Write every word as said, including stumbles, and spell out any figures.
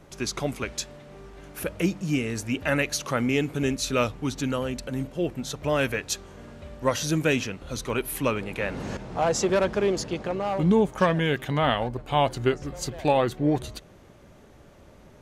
this conflict. For eight years, the annexed Crimean Peninsula was denied an important supply of it. Russia's invasion has got it flowing again. The North Crimea Canal, the part of it that supplies water to